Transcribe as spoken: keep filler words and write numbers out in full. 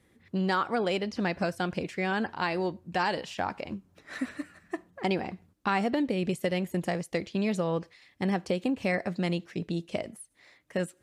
not related to my post on Patreon, I will, that is shocking. Anyway, I have been babysitting since I was thirteen years old and have taken care of many creepy kids. Because